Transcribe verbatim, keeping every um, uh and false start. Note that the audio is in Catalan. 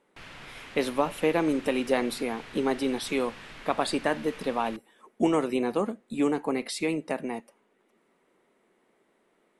Es va fer amb intel·ligència, imaginació, capacitat de treball, un ordinador i una connexió a Internet.